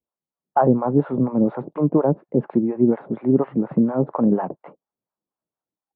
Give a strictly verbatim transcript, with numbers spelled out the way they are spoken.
Además de sus numerosas pinturas, escribió diversos libros relacionados con el arte.